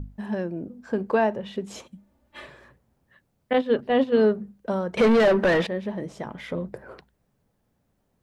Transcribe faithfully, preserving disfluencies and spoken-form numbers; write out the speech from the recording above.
很很怪的事情。但是但是呃，天气人本身是很享受的。